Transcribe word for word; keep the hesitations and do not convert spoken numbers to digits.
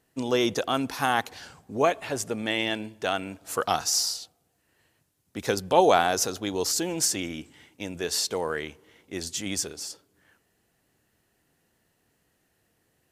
laid to unpack what has the man done for us. Because Boaz, as we will soon see in this story, is Jesus.